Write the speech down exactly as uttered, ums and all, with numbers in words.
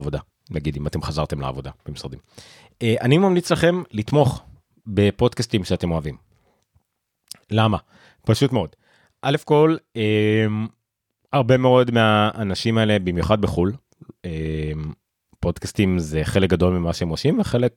עבודה, נגיד אם אתם חזרתם לעבודה במשרדים. אני ממליץ לכם לתמוך בפודקאסטים שאתם אוהבים. למה? פשוט מאוד. א' כל, הרבה מאוד מהאנשים האלה, במיוחד בחול, פודקאסטים זה חלק גדול ממה שהם עושים, וחלק